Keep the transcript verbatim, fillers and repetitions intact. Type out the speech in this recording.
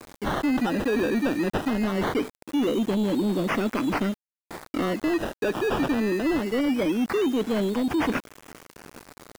通常会有一种的抗压性，有一点点那种小感伤。呃，但是有事实上，你们两个人演绎这部电影跟自己